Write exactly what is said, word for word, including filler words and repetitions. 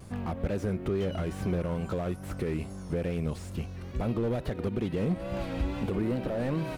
a prezentuje aj smerom k laickej verejnosti. Pán Glovaťák, dobrý deň. Dobrý deň, prajem.